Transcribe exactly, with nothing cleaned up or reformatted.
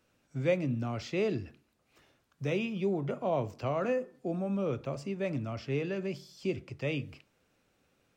Vegnasjel. De gjorde avtale om å møtas i Vegnasjelet ved Kirketeig.